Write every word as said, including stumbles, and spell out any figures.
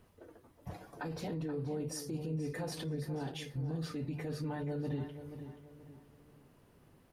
I tend to avoid speaking to customers much, mostly because of my limited